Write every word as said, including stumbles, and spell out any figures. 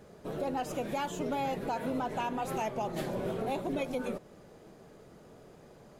Και να σχεδιάσουμε τα βήματά μας τα επόμενα. Έχουμε και την